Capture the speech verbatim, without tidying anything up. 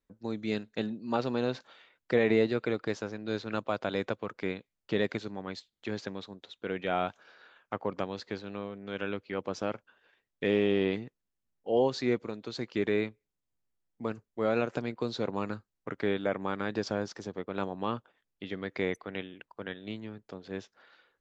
Muy bien. Él más o menos creería yo creo que está haciendo es una pataleta porque quiere que su mamá y yo estemos juntos, pero ya acordamos que eso no, no era lo que iba a pasar. Eh, o si de pronto se quiere, bueno, voy a hablar también con su hermana, porque la hermana ya sabes que se fue con la mamá y yo me quedé con el, con el niño, entonces